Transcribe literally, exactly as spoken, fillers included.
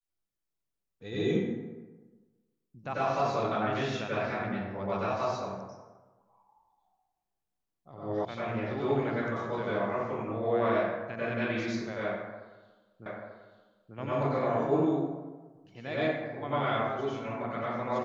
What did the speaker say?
ايه؟ ده ده حصل. حصل، انا مش بخمن، هو ده حصل. اه، هو عشان ياخدوه من غير ما اخواته يعرفوا ان هو ده النبي يوسف فعلا. لان ان هم هم كانوا كانوا راحوا له هناك، هناك، وهم ما وهما ما يعرفوش يعرفوش ان ان هم هم كانوا كانوا ياخدوا